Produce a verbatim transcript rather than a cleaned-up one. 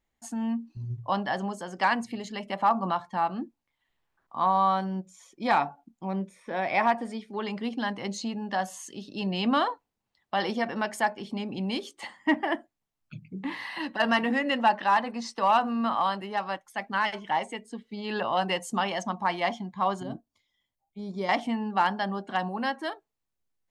und also muss also ganz viele schlechte Erfahrungen gemacht haben. Und ja, und äh, er hatte sich wohl in Griechenland entschieden, dass ich ihn nehme, weil ich habe immer gesagt, ich nehme ihn nicht. Weil meine Hündin war gerade gestorben und ich habe halt gesagt, na, ich reise jetzt zu viel und jetzt mache ich erstmal ein paar Jährchen Pause. Die Jährchen waren dann nur drei Monate.